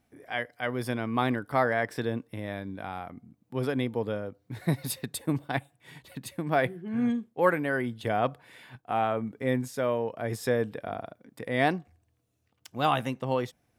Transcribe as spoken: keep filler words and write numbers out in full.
I, I was in a minor car accident and um, wasn't able to to do my to do my mm-hmm. ordinary job, um, and so I said uh, to Ann, "Well, I think the Holy